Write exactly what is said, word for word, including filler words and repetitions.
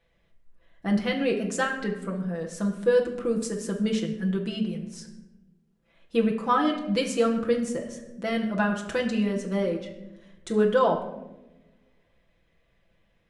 And Henry exacted from her some further proofs of submission and obedience. He required this young princess, then about twenty years of age, to adopt